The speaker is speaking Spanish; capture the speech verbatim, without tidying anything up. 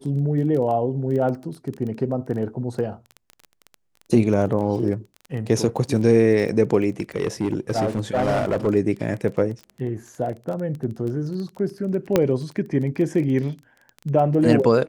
muy elevados, muy altos, que tiene que mantener como sea. Sí, claro, obvio. Que eso es cuestión Entonces, de, de política y así, así funciona la, la exactamente, política en este país. exactamente. Entonces eso es cuestión de poderosos que tienen que seguir dándole En el vuelta poder.